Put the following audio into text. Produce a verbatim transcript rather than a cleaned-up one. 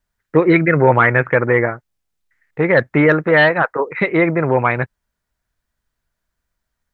तो एक दिन वो माइनस कर देगा। ठीक है, टीएल पे आएगा तो एक दिन वो माइनस।